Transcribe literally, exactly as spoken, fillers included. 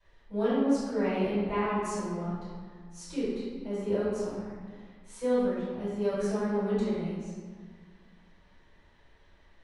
One was gray and bowed somewhat, stooped as the oaks are, silvered as the oaks are in the winter days.